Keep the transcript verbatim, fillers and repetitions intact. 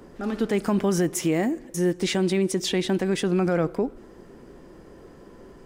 Mamy tutaj kompozycję z tysiąc dziewięćset sześćdziesiątego siódmego roku.